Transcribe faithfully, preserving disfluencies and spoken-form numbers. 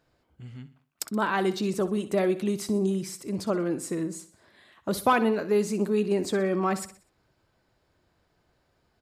Mm-hmm. My allergies are wheat, dairy, gluten and yeast intolerances. I was finding that those ingredients were in my